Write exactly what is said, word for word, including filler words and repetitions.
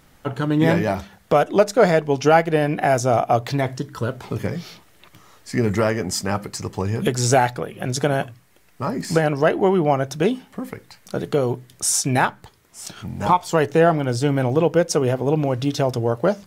coming in. Yeah, yeah. But let's go ahead. We'll drag it in as a, a connected clip. Okay. So you're going to drag it and snap it to the playhead? Exactly. And it's going to nice. land right where we want it to be. Perfect. Let it go snap. snap. Pops right there. I'm going to zoom in a little bit so we have a little more detail to work with.